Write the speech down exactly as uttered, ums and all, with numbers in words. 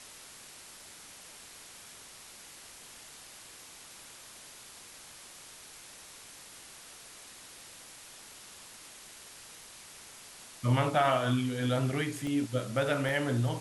طب ما انت ال- الاندرويد فيه ب- بدل ما يعمل نوت